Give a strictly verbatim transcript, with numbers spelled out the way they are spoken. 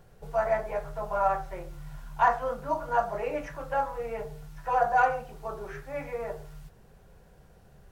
Поряд, як томаси, а сундук на бричку там складають і подушки.